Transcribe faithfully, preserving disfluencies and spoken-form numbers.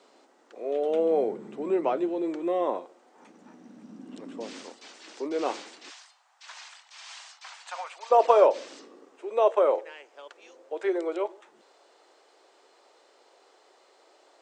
오, 돈을 많이 버는구나. 아, 좋았어. 돈 내놔. 잠깐만, 존나 아파요. 존나 아파요. 어떻게 된 거죠?